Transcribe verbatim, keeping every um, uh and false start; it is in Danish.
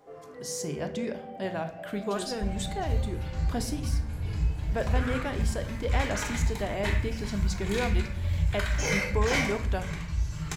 sære dyr, eller creatures. Det kunne også være nysgerrige dyr. Præcis. Hvad, hvad ligger i så i det aller sidste, der er i digtet, som vi skal høre om lidt, at vi både lugter